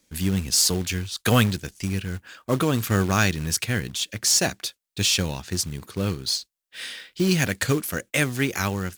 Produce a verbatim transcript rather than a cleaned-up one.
viewing his soldiers, going to the theater, or going for a ride in his carriage, except to show off his new clothes. He had a coat for every hour of